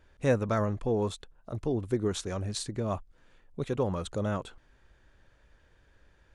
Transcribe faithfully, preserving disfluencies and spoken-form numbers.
Here the Baron paused, and pulled vigorously on his cigar, which had almost gone out.